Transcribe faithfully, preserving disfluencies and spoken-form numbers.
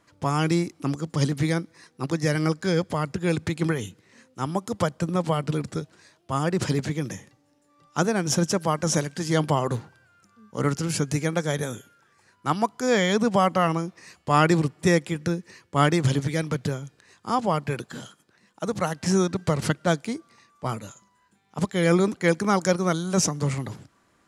പാടി നമുക്ക് ഫലിപ്പിക്കാൻ, നമുക്ക് ജനങ്ങൾക്ക് പാട്ട് കേൾപ്പിക്കുമ്പോഴേ നമുക്ക് പറ്റുന്ന പാട്ടിലെടുത്ത് പാടി ഫലിപ്പിക്കണ്ടേ? അതിനനുസരിച്ച് പാട്ട് സെലക്ട് ചെയ്യാൻ പാടും. ഓരോരുത്തരും ശ്രദ്ധിക്കേണ്ട കാര്യം അത്. നമുക്ക് ഏത് പാട്ടാണ് പാടി വൃത്തിയാക്കിയിട്ട് പാടി ഫലിപ്പിക്കാൻ പറ്റുക, ആ പാട്ട് എടുക്കുക. അത് പ്രാക്ടീസ് ചെയ്തിട്ട് പെർഫെക്റ്റാക്കി പാടുക. അപ്പോൾ കേൾ കേൾക്കുന്ന ആൾക്കാർക്ക് നല്ല സന്തോഷം ഉണ്ടാവും.